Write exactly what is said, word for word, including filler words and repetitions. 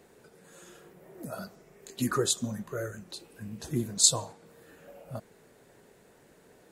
uh, Eucharist, morning prayer, and, and even song.